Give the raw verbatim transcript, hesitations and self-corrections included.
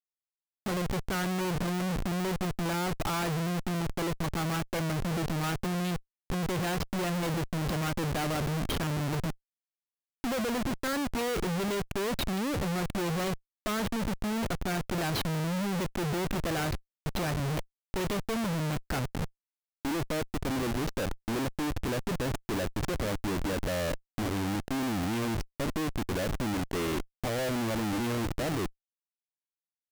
बलूचिस्तान में ड्रोन हमले के खिलाफ आज भी मुख्तलिफ मकामात पर मजहबी जमातों ने एहतजाज किया है, जिसमें जमात दावा भी शामिल है। बलूचिस्तान के जिले कोच में वाक़ है पाँच में से तीन अफराद की लाशें मिली हैं, जबकि दो की तलाश जारी है। कोटा से मोहम्मद काफी